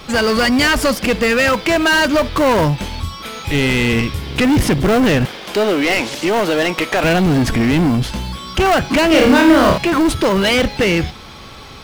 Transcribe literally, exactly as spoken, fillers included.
A los dañazos que te veo. ¿Qué más, loco? Eh... ¿Qué dice, brother? Todo bien. Íbamos a ver en qué carrera nos inscribimos. ¡Qué bacán, hermano! ¡Qué gusto verte!